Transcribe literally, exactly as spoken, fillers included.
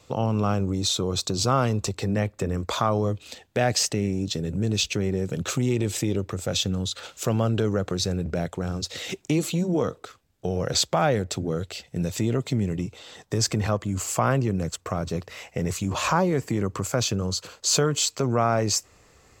online resource designed to connect and empower backstage and administrative and creative theater professionals from underrepresented backgrounds. If you work or aspire to work in the theater community, this can help you find your next project. And if you hire theater professionals, search the Rise